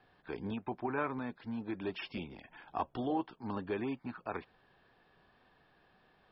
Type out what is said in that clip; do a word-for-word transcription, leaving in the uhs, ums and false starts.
не популярная книга для чтения, а плод многолетних архивов.